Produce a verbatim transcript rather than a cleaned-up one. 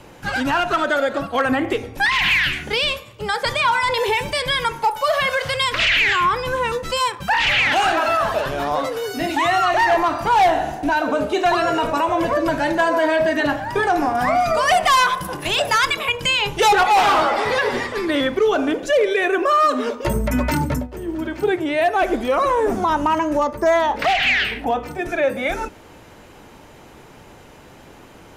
ಇನ್ಯಾರ ಹತ್ರ ಮಾತಾಡ್ಬೇಕು? ಅವಳ ಹೆಂಡತಿ ರೀ. ಇನ್ನೊಂದ್ಸತಿ ಅವಳ ನಿಮ್ ಹೆಂಡತಿ ಅಂದ್ರೆ ನಮ್ಮ ಪಪ್ಪು ಹೇಳ್ಬಿಡ್ತೀನಿ, ನಾನು ನಿಮ್ ಹೆಂಡತಿ. ನಿನಗೆ ಏನಾಗಿದೆ ಅಮ್ಮ? ನಾನು ಬದುಕಿದಾಗ ನನ್ನ ಪರಮ ಮಿತ್ರನ ಗಂಡ ಅಂತ ಹೇಳ್ತಾ ಇದ್ದೇನೆ, ಬಿಡಮ್ಮ. ಗೋವಿಂದ ರೀ, ನಾನು ನಿಮ್ ಹೆಂಡತಿ. ನೀವಿಬ್ರು ಒಂದ್ ನಿಮಿಷ ಇಲ್ಲೇ ಇರಮ್ಮ. ಇವರಿಬ್ರಿಗೆ ಏನಾಗಿದ್ಯೋ ಮಾಮ? ನಂಗೆ ಗೊತ್ತೇ. ಗೊತ್ತಿದ್ರೆ ಅದೇನು